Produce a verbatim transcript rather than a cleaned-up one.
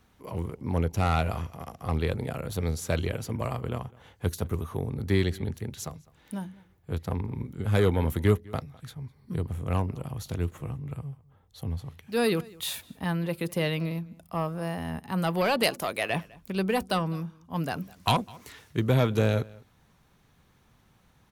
av monetära anledningar, som en säljare som bara vill ha högsta provision. Det är liksom inte intressant. Nej. Utan här jobbar man för gruppen, liksom. Jobbar för varandra och ställer upp för varandra och sådana saker. Du har gjort en rekrytering av en av våra deltagare. Vill du berätta om, om den? Ja, vi behövde